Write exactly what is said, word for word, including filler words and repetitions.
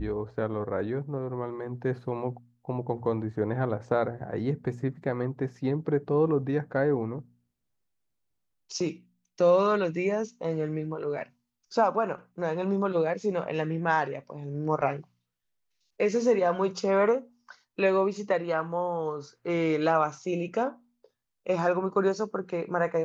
Yo, o sea, los rayos normalmente somos como con condiciones al azar. Ahí específicamente siempre todos los días cae uno. Sí, todos los días en el mismo lugar. O sea, bueno, no en el mismo lugar, sino en la misma área, pues en el mismo rango. Eso sería muy chévere. Luego visitaríamos eh, la basílica. Es algo muy curioso porque Maracaibo